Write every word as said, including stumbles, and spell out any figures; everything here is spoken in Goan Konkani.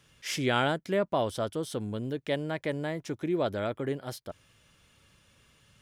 शिंयाळ्यांतल्या पावसाचो संबंद केन्ना केन्नाय चक्रीवादळाकडेन आसता.